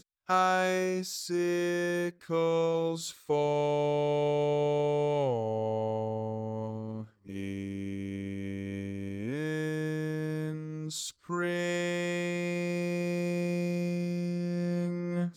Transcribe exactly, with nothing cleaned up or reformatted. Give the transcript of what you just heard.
icicles fall in spring.